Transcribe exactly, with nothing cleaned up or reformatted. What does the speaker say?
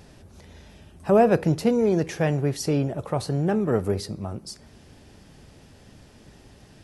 However, continuing the trend we've seen across a number of recent months,